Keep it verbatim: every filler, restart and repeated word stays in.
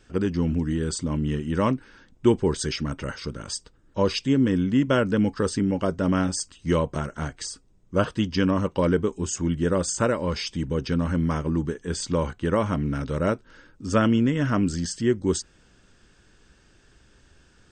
جمهوری اسلامی ایران دو پرسش مطرح شده است. آشتی ملی بر دموکراسی مقدم است یا برعکس؟ وقتی جناح غالب اصولگرا سر آشتی با جناح مغلوب اصلاحگرا هم ندارد، زمینه همزیستی گسترده